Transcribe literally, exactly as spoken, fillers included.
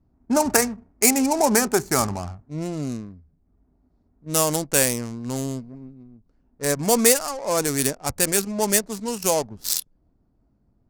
Não tem. Em nenhum momento esse ano, Marra. Hum. Não, não tenho. Não, é, momen- olha, William, até mesmo momentos nos jogos.